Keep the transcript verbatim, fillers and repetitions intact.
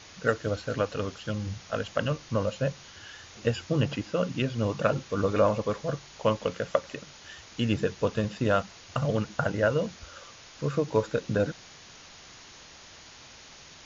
creo que va a ser la traducción al español, no lo sé. Es un hechizo y es neutral, por lo que lo vamos a poder jugar con cualquier facción. Y dice, potencia a un aliado por su coste de